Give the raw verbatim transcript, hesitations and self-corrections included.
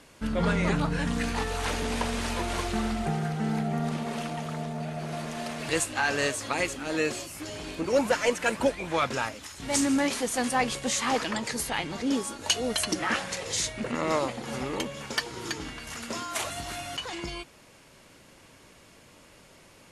Kom maar her. Frisst alles, weiß alles. Und unser Eins kann gucken, wo er bleibt. Wenn du möchtest, dann sage ich Bescheid und dann kriegst du einen riesengroßen Nachtisch. Oh. Hm.